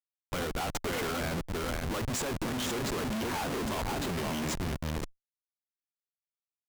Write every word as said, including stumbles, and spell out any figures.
player, that's for sure. And, and like you said, French Six, like, you had those opportunities